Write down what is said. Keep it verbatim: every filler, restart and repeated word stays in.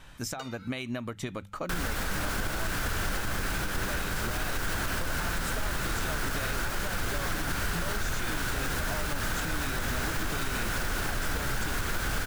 the song that made number two but couldn't make it number one.